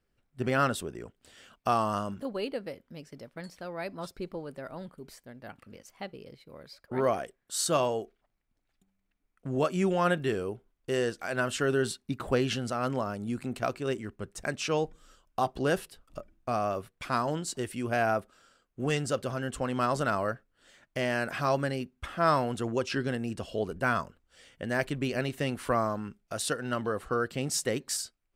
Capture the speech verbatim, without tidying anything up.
to be honest with you. Um, the weight of it makes a difference, though, right? Most people with their own coops, they're not going to be as heavy as yours, correct? Right. So what you want to do is, and I'm sure there's equations online, you can calculate your potential uplift of pounds if you have winds up to one hundred twenty miles an hour, and how many pounds or what you're going to need to hold it down. And that could be anything from a certain number of hurricane stakes,